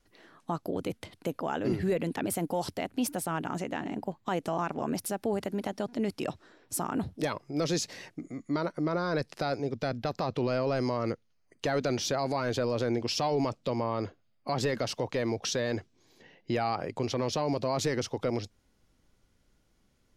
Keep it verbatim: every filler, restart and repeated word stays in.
akuutit tekoälyn mm. hyödyntämisen kohteet? Mistä saadaan sitä niin kuin aitoa arvoa, mistä sä puhuit, että mitä te olette nyt jo saanut? Joo, no siis mä, mä näen, että tämä niin kuin tämä data tulee olemaan käytännössä se avain sellaiseen niin kuin saumattomaan asiakaskokemukseen. Ja kun sanon saumaton asiakaskokemus,